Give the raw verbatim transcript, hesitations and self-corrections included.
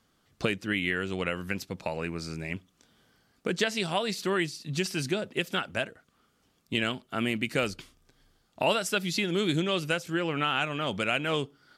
Played three years or whatever. Vince Papale was his name. But Jesse Holley's story is just as good, if not better. You know, I mean, because all that stuff you see in the movie, who knows if that's real or not, I don't know. But I know